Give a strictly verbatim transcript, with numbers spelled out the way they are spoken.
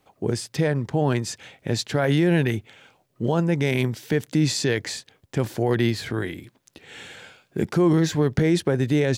was ten points as Tri-Unity won the game fifty-six to forty-three. The Cougars were paced by the Diaz